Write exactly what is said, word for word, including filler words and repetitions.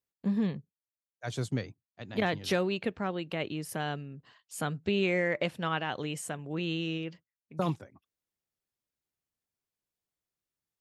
Mm-hmm. That's just me. At nineteen yeah, Joey old. Could probably get you some some beer, if not at least some weed. Something.